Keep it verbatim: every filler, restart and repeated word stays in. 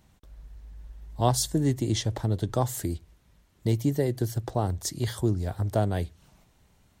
Os fyddi di eisiau paned o goffi, wnei di ddeud wrth y plant i chwilio amdana i.